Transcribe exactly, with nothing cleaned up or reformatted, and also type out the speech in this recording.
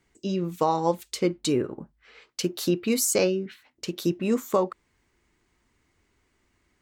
evolved to do, to keep you safe, to keep you focused.